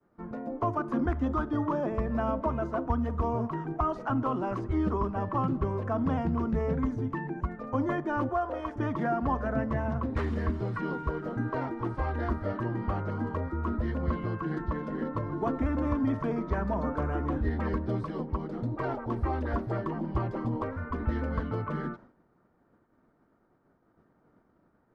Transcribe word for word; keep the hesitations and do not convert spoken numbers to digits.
Poverty make you go the way na bonus abonyego. Pounds and dollars, euro na bundle kamenu nerizi. Onye ga-agwa m ife ji amogaranya. Ndị na-edozi obodo ndị akụfara efere mmadụ. Ndị nwere obi ejeli ego. Gwakene m ife ji amogaranya. Ndị na-edozi obodo ndị akụfara efere mmadụ. Ndị nwere obi ejeli ego.